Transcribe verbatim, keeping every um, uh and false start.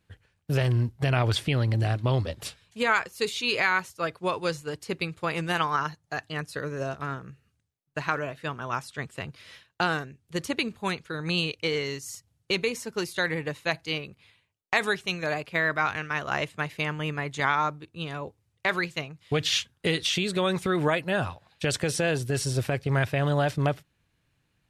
than than I was feeling in that moment. Yeah. So she asked, like, what was the tipping point? And then I'll ask, uh, answer the um the how did I feel on my last drink thing. Um, the tipping point for me is it basically started affecting everything that I care about in my life, my family, my job, you know, everything. Which it, she's going through right now. Jessica says, this is affecting my family life and my